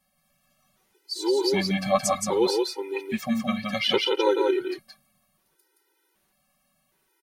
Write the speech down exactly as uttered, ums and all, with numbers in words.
So sehen die Tatsachen aus, wie vom Berichterstatter berichtet.